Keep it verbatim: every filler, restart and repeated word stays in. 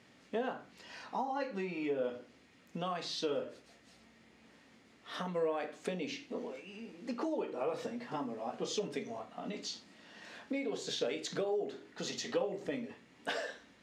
Yeah, I like the uh, nice uh, hammerite finish. They call it that, I think, hammerite or something like that. And it's, needless to say, it's gold, because it's a gold finger.